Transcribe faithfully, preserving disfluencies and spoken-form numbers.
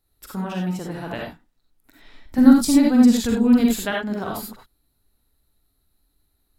tylko może mieć A D H D. Ten odcinek będzie szczególnie przydatny dla osób,